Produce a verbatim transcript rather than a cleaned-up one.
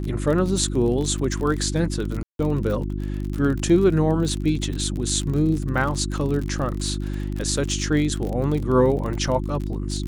In front of the schools, which were extensive and stone-built, grew two enormous beeches with smooth mouse-colored trunks, as such trees will only grow on chalk uplands.